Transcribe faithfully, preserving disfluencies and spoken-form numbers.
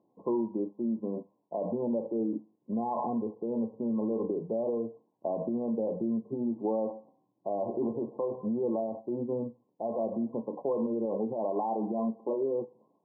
improved this season, uh, being that they now understand the scheme a little bit better, uh, being that Dean Pease was, uh, it was his first year last season as our defensive coordinator, and we had a lot of young players.